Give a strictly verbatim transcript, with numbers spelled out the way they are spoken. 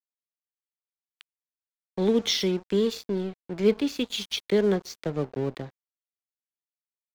лучшие песни две тысячи четырнадцатого года